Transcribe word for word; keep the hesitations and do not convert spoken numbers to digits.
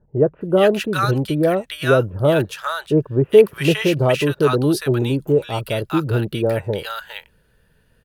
यक्षगान की घंटियाँ या झांझ एक विशेष मिश्र धातु से बनी उंगली के आकार की घंटियाँ हैं।